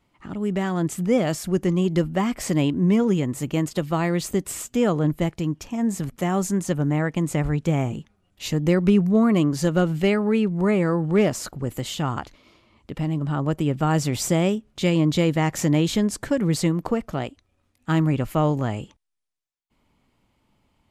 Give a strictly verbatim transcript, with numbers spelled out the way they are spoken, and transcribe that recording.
How do we balance this with the need to vaccinate millions against a virus that's still infecting tens of thousands of Americans every day? Should there be warnings of a very rare risk with the shot? Depending upon what the advisors say, J and J vaccinations could resume quickly. I'm Rita Foley.